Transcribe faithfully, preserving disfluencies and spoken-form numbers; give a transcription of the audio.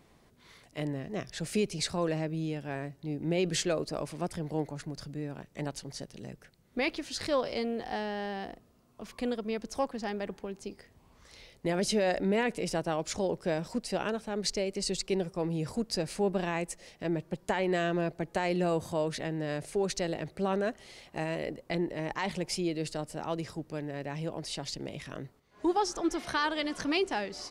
En uh, nou, zo'n veertien scholen hebben hier uh, nu mee besloten over wat er in Bronkhorst moet gebeuren. En dat is ontzettend leuk. Merk je verschil in uh, of kinderen meer betrokken zijn bij de politiek? Nou, wat je merkt is dat daar op school ook uh, goed veel aandacht aan besteed is. Dus de kinderen komen hier goed uh, voorbereid uh, met partijnamen, partijlogo's en uh, voorstellen en plannen. Uh, en uh, eigenlijk zie je dus dat uh, al die groepen uh, daar heel enthousiast in meegaan. Hoe was het om te vergaderen in het gemeentehuis?